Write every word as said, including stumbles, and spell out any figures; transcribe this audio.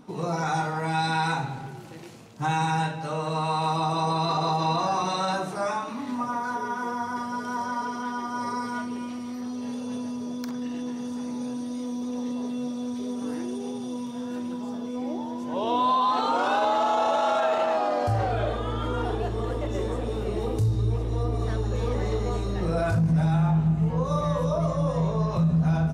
วาระหะโตสัมมา